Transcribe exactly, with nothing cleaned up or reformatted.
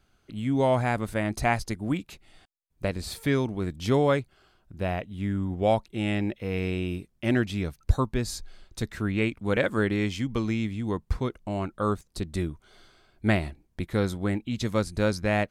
You all have a fantastic week that is filled with joy, that you walk in a energy of purpose to create whatever it is you believe you were put on earth to do. Man, because when each of us does that,